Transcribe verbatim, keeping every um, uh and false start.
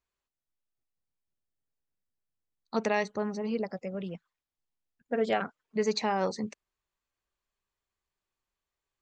Otra vez podemos elegir la categoría, pero ya desechada dos.